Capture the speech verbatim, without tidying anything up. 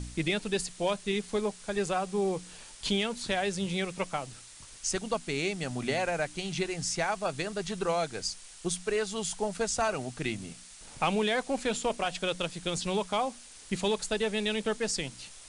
E dentro desse pote foi localizado quinhentos reais em dinheiro trocado. Segundo a P M, a mulher era quem gerenciava a venda de drogas. Os presos confessaram o crime. A mulher confessou a prática da traficância no local e falou que estaria vendendo entorpecente.